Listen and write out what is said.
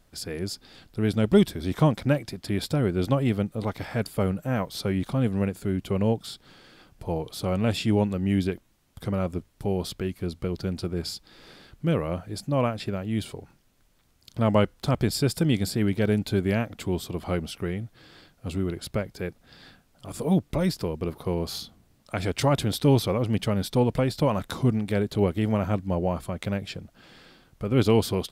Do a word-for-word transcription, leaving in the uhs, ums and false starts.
is there is no Bluetooth. You can't connect it to your stereo. There's not even like a headphone out, so you can't even run it through to an aux port. So unless you want the music coming out of the poor speakers built into this mirror, it's not actually that useful. Now by tapping system, you can see we get into the actual sort of home screen as we would expect it. I thought, oh, Play Store, but of course, actually I tried to install, so that was me trying to install the Play Store, and I couldn't get it to work even when I had my Wi-Fi connection. But there is all sorts